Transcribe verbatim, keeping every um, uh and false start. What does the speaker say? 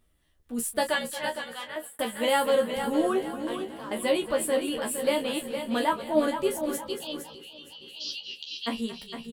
पुस्तकांच्या सगळ्यावर धूळ आणि काजळी पसरली असल्याने मला कोणतीच पुस्तके नाही.